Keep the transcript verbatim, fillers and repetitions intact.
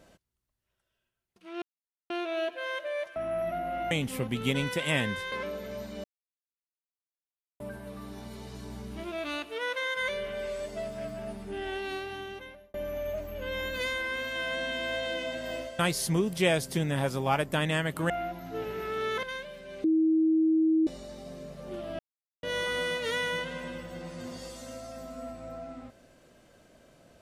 From beginning to end. Nice smooth jazz tune that has a lot of dynamic range.